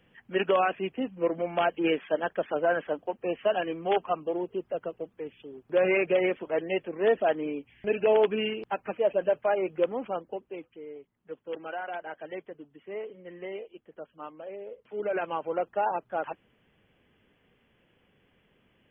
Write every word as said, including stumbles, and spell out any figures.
mirga waasiitiif mormummaa dhiyeessan akka fasana san qopheessan ani immoo kan baruutitti akka qopheessu gahee gahee fudhannee turreef ani mirga wabii akka si'a sadaffaa eeggamuuf an qopheeche Doktor Maraaraadhaa kaleecha dubbisee innillee itti tasmaamma'ee fuula lamaaf olakkaa akka